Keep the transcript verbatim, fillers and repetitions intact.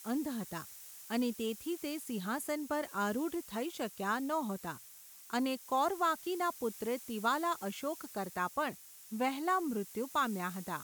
અંધ હતા અને તેથી તે સિંહાસન પર આરૂઢ થઈ શક્યા નહોતા અને કૌરવાકીના પુત્ર તિવાલા અશોક કરતાં પણ વહેલાં મૃત્યુ પામ્યા હતા.